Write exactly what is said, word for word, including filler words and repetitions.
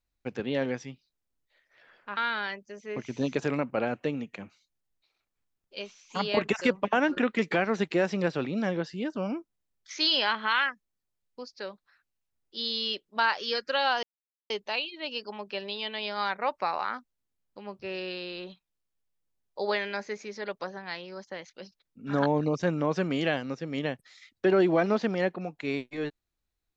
Batería, algo así. Ah, entonces Porque tiene que hacer una parada técnica. es Ah, porque es que cierto. paran, creo que el carro se queda sin gasolina, algo así, eso, ¿no? Sí, ajá, justo. Y va, y otro detalle de que como que el niño no llevaba ropa, ¿va? Como que, o bueno, no sé si eso lo pasan ahí o hasta después. Ajá. No, no se, no se mira, no se mira. Pero igual no se mira como que ellos